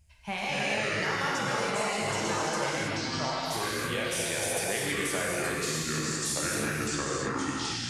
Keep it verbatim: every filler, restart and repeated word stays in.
Hey, not much really excited to talk today. Yes, yes, today we decided to